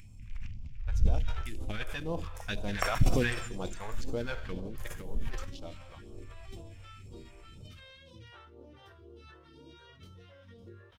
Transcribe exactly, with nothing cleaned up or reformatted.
Das Werk gilt heute noch als eine wertvolle Informationsquelle für Musiker und Wissenschaftler.